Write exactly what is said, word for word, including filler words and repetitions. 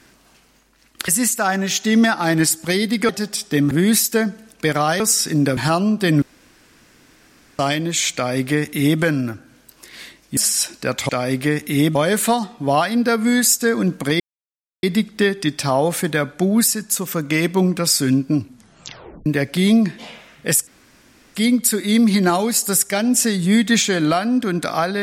Es ist eine Stimme eines Predigers, dem Wüste, bereits in der Herrn den seine Steige eben. Der Steige eben. Täufer war in der Wüste und predigte die Taufe der Buße zur Vergebung der Sünden. Und er ging, es ging zu ihm hinaus das ganze jüdische Land und alle